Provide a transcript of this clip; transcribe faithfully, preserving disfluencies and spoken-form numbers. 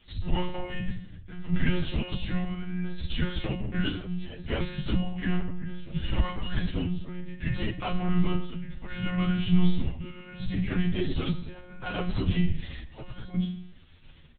Sécurité sociale à la folie.